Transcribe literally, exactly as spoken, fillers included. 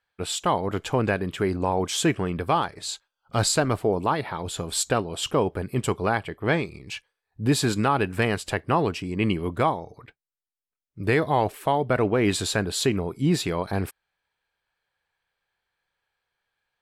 The star to turn that into a large signaling device, a semaphore lighthouse of stellar scope and intergalactic range, this is not advanced technology in any regard. There are far better ways to send a signal easier and